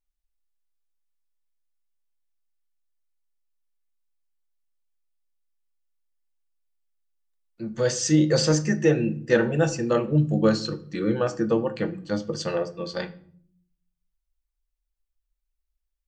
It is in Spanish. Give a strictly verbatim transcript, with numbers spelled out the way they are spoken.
Pues sí, o sea, es que te- termina siendo algo un poco destructivo y más que todo porque muchas personas, no sé.